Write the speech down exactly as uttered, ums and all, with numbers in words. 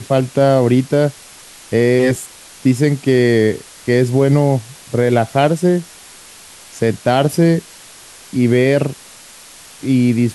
falta ahorita es, dicen que, que es bueno relajarse, sentarse y ver y